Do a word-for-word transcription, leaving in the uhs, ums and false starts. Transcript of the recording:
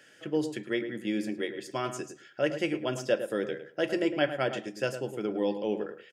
to great reviews and great responses. I like to take it one step further. I like to make my project accessible for the world over.